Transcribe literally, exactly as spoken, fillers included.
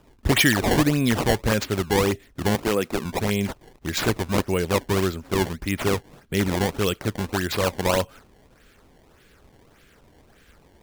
Picture you're sitting in your sweatpants for the day, you don't feel like getting changed, you're sick of microwave leftovers and frozen pizza, maybe you don't feel like cooking for yourself at all.